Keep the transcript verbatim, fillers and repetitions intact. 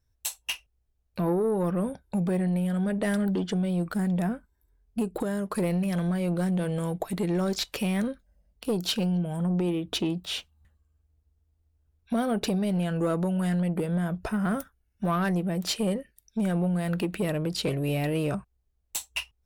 Ouru obedo nino ma dano ducu me Uganda gikwero kwede nino ma Uganda onongo kwede loc ken ki cing munu bedo i tic. Man otimme i nino dwe abongwen me dwe me apar mwaka alip acel mia abongwen ki pyera abicel wiye aryo.